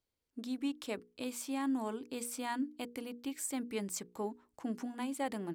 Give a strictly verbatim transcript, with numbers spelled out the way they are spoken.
गिबि खेब एशियान अल Asian athletics चेम्पियनशिपखौ खुंफुंनाय जादोंमोन।